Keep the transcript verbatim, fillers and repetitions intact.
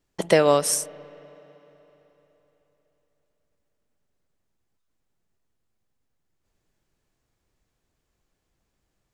Este vos.